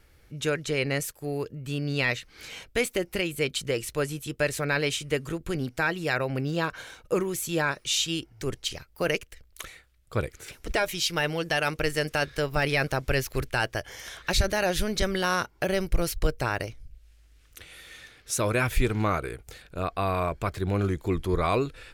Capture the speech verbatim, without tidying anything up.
George Enescu din Iași. Peste treizeci de expoziții personale și de grup în Italia, România, Rusia și Turcia. Corect? Corect. Putea fi și mai mult, dar am prezentat varianta prescurtată. Așadar, ajungem la reîmprospătare sau reafirmare a patrimoniului cultural